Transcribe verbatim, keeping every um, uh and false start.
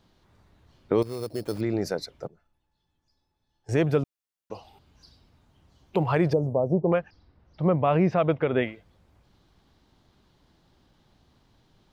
रोज रोज अपनी तकलीफ नहीं सह सकता मैं। ज़ेब जल्द, तुम्हारी जल्दबाजी तुम्हें तुम्हें बागी साबित कर देगी।